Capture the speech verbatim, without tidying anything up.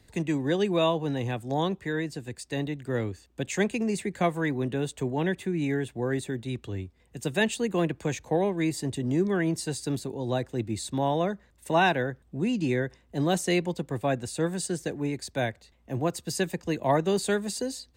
can do really well when they have long periods of extended growth, but shrinking these recovery windows to one or two years worries her deeply. It's eventually going to push coral reefs into new marine systems that will likely be smaller, flatter, weedier, and less able to provide the services that we expect. And what specifically are those services?